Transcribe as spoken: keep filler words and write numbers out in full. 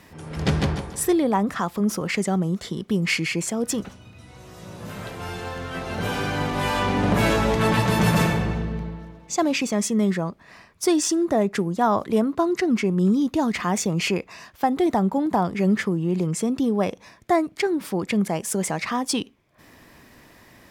斯里兰卡封锁社交媒体并实施宵禁。下面是详细内容。最新的主要联邦政治民意调查显示，反对党工党仍处于领先地位，但政府正在缩小差距。